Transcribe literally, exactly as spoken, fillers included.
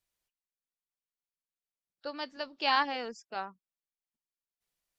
तो मतलब क्या है उसका?